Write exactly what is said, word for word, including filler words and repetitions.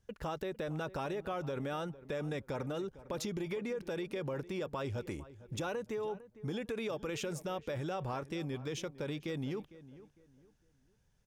ખાતે તેમના કાર્યકાળ દરમિયાન તેમને કર્નલ પછી બ્રિગેડિયર તરીકે બઢતી અપાઈ હતી, જ્યારે તેઓ મિલિટરી ઓપરેશન્સના પહેલા ભારતીય નિર્દેશક તરીકે નિયુક્ત